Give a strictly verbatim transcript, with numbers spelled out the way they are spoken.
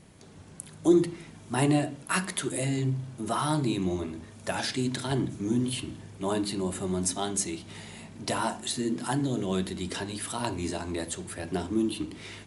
Und meine aktuellen Wahrnehmungen, da steht dran, München, neunzehn Uhr fünfundzwanzig. Da sind andere Leute, die kann ich fragen, die sagen, der Zug fährt nach München.